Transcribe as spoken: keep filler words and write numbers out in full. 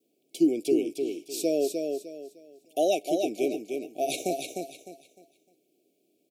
two and three. Two and three. So, so, so, I like cooking dinner. dinner. Uh,